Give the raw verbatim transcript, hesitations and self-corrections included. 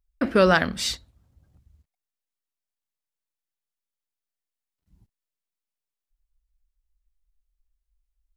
yapıyorlarmış.